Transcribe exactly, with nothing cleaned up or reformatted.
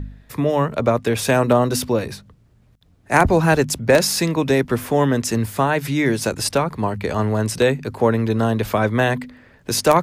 More about their sound-on displays. Apple had its best single-day performance in five years at the stock market on Wednesday, according to nine to five Mac. The stock